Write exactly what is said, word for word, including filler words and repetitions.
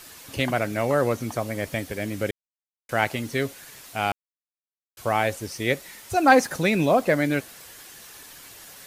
came out of nowhere. It wasn't something I think that anybody was tracking to. Uh, surprised to see it. It's a nice, clean look. I mean, there's